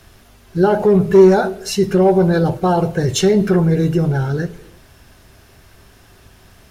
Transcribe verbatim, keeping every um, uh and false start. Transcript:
La contea si trova nella parte centro-meridionale